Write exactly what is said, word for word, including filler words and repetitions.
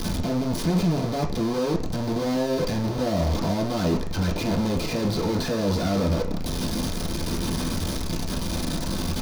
I've been thinking about the rope and wire and wall all night, and I can't make heads or tails out of it.